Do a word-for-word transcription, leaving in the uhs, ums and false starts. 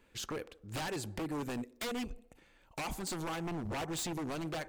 script. That is bigger than any offensive lineman, wide receiver, running back,